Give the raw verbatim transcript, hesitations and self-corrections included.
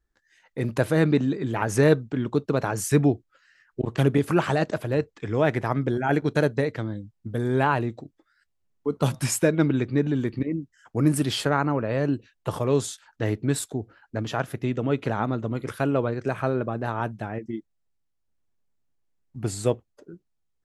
انت فاهم ال- العذاب اللي كنت بتعذبه. وكانوا بيقفلوا حلقات قفلات، اللي هو يا جدعان بالله عليكم ثلاث دقايق كمان بالله عليكم. وانت هتستنى من الاثنين للاثنين، وننزل الشارع انا والعيال، ده خلاص ده هيتمسكوا، ده مش عارف ايه، ده مايكل عمل، ده مايكل خلى، وبعد كده تلاقي الحلقه اللي بعدها عدى عادي. بالظبط.